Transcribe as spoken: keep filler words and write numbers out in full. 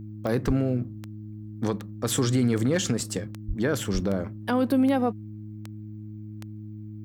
Поэтому вот осуждение внешности я осуждаю. А вот у меня вопрос.